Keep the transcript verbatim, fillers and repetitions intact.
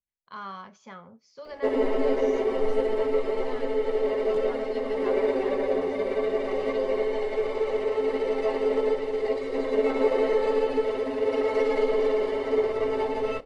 啊，想说的那个就是想说的那个，